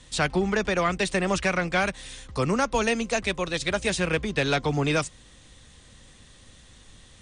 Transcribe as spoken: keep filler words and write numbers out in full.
esa cumbre, pero antes tenemos que arrancar con una polémica que por desgracia se repite en la comunidad